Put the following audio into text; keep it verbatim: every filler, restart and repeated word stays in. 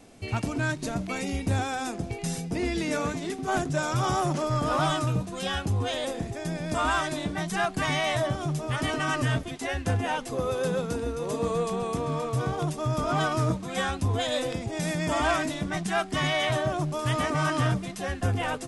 Hakuna cha faida niliyoipata oh ndugu yangu we oh nimechoka na naona vitendo vyako oh ndugu yangu we oh nimechoka na naona vitendo vyako